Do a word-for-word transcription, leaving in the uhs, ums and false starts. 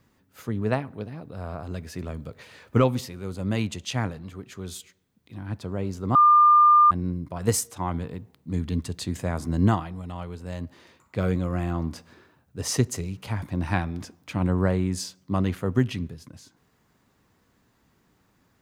free without without uh, a legacy loan book. But obviously there was a major challenge, which was, you know, I had to raise the money. And by this time it moved into two thousand nine, when I was then going around the city, cap in hand, trying to raise money for a bridging business.